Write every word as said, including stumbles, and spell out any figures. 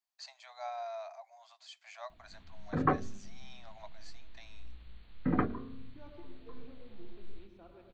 Assim, de jogar alguns outros tipos de jogo, por exemplo, um FPSzinho, alguma coisa assim, tem. Pior que eu já joguei muito assim, sabe?